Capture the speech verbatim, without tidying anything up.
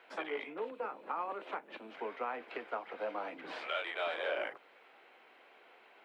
And there's no doubt our attractions will drive kids out of their minds. ninety-nine X.